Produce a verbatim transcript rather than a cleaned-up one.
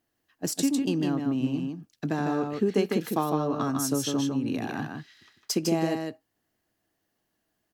A student, a student emailed, emailed me about, about who they, they could follow on social media, media to get